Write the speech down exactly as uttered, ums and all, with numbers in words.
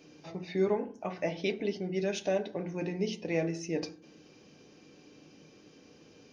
Waffenführung auf erheblichen Widerstand und wurde nicht realisiert.